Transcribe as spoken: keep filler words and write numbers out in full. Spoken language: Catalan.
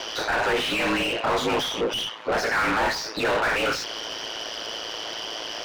Afegiu-hi els musclos, les gambes i el pernil.